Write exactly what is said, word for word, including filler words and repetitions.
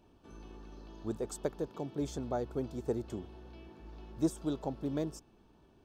with expected completion by twenty thirty-two. This will complement